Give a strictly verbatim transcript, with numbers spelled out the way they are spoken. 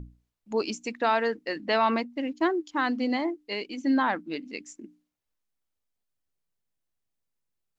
bu istikrarı devam ettirirken kendine izinler vereceksin.